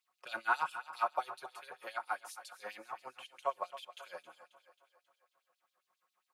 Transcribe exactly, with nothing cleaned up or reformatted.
Danach arbeitete er als Trainer und Torwarttrainer.